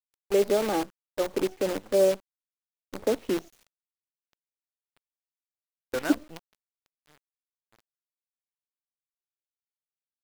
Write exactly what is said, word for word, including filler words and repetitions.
lesionar. Então, por isso que eu nunca, nunca fiz. Não?